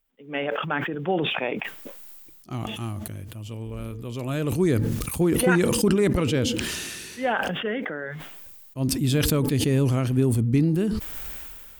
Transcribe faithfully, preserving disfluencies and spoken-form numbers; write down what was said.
ik mee heb gemaakt in de Bollenstreek. Ah, ah oké. Okay. Dat is al, uh, dat is al een hele goede, goede, goede, ja. goed leerproces. Ja, zeker. Want je zegt ook dat je heel graag wil verbinden.